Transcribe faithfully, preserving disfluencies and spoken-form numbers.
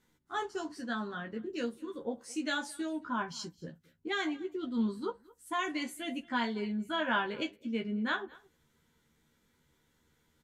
Antioksidanlarda biliyorsunuz oksidasyon karşıtı. Yani vücudumuzu serbest radikallerin zararlı etkilerinden